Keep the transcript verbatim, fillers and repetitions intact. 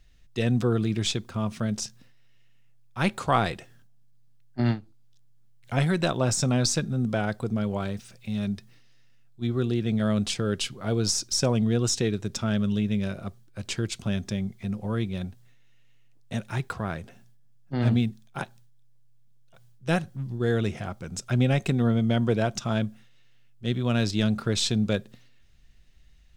Denver Leadership Conference. I cried. Mm. I heard that lesson. I was sitting in the back with my wife, and we were leading our own church. I was selling real estate at the time and leading a, a, a church planting in Oregon, and I cried. Mm. I mean, I, that rarely happens. I mean, I can remember that time, maybe when I was a young Christian, but